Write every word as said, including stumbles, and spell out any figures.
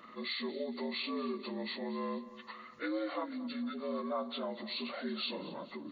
食物都是怎么说呢？因为它平底那个辣椒都是黑色的嘛，对不对？